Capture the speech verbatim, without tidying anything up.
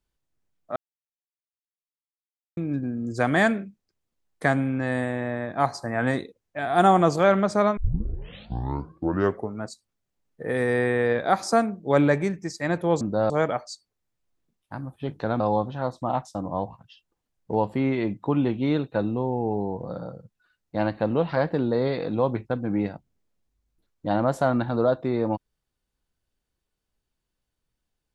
زمان كان آه، احسن يعني. انا وانا صغير مثلا، وليكن مثلا آه، احسن ولا جيل التسعينات وهو ده صغير احسن؟ يا عم مفيش الكلام ده، هو مفيش حاجة اسمها أحسن وأوحش. هو في كل جيل كان له آه، يعني كان له الحاجات اللي إيه اللي هو بيهتم بيها. يعني مثلا إحنا دلوقتي